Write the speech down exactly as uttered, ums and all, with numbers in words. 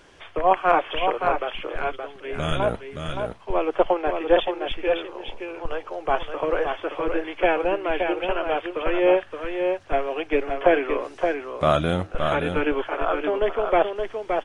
سوها هست سوها هست از بله بله. خب البته خب نتیجهش این میشه که اونایی که اون بسته ها رو استفاده می‌کردن مجبور میشن بسته‌های در واقع گرونتری رو بله بله خریداری بکنن. البته اونایی که اون بسته